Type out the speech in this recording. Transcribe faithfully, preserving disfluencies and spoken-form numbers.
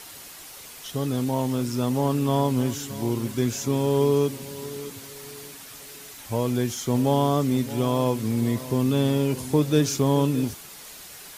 چون امام زمان نامش برده شد، حال شما هم ایجاب میکنه خودشون